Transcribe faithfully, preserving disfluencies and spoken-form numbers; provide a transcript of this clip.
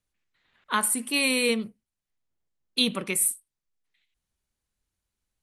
Así que, y porque es-